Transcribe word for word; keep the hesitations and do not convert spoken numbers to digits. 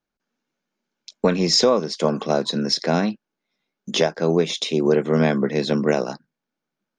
When he saw the storm clouds in the sky, Jacko wished he would have remembered his umbrella.